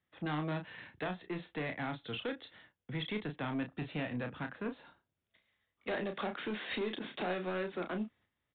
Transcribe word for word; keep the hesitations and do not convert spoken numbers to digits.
Das ist der erste Schritt. Wie steht es damit bisher in der Praxis? Ja, in der Praxis fehlt es teilweise an